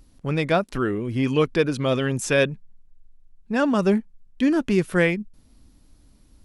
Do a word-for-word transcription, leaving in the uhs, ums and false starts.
When they got through, he looked at his mother and said, "Now, mother, do not be afraid."